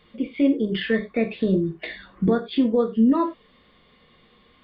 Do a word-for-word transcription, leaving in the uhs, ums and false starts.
Medicine interested him, but he was not